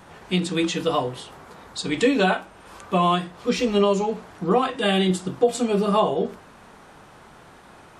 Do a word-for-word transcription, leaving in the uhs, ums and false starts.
into each of the holes. So we do that by pushing the nozzle right down into the bottom of the hole